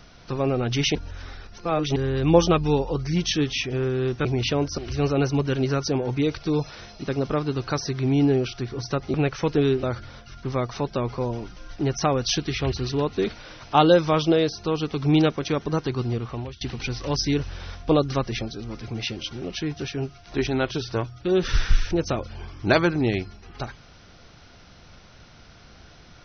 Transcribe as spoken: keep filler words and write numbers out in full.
na dziesięć. Można było odliczyć pewne miesiące związane z modernizacją obiektu i tak naprawdę do kasy gminy już w tych ostatnich na kwoty wpływała kwota około niecałe trzy tysiące złotych, ale ważne jest to, że to gmina płaciła podatek od nieruchomości poprzez O S I R ponad dwa tysiące złotych miesięcznie. No, czyli to się... To się na czysto? Niecałe. Nawet mniej? Tak.